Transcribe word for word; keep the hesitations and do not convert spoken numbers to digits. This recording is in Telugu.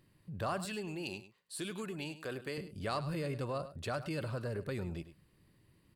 డార్జిలింగ్ని, సిలిగుడిని కలిపే యాభై ఐదవ జాతీయ రహదారిపై ఉంది.